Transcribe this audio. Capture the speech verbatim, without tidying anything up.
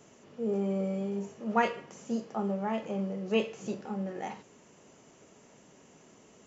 is white seat on the right and red seat on the left